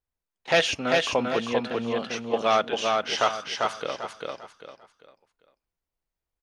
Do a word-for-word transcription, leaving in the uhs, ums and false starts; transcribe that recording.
Teschner komponierte nur sporadisch Schach-Aufgaben.